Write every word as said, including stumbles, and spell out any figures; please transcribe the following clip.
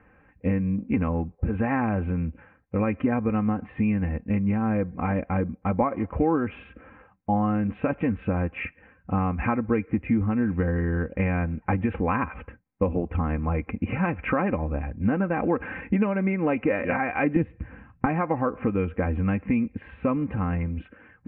and, you know, pizzazz, and they're like, yeah, but I'm not seeing it. And yeah, I I, I, I bought your course on such and such, um, how to break the two hundred barrier, and I just laughed the whole time. Like, yeah, I've tried all that. None of that worked. You know what I mean? Like, yeah. I, I just, I have a heart for those guys, and I think sometimes